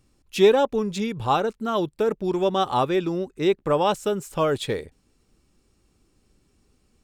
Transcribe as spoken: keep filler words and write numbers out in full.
ચેરાપુંજી ભારતના ઉત્તર પૂર્વમાં આવેલું એક પ્રવાસન સ્થળ છે.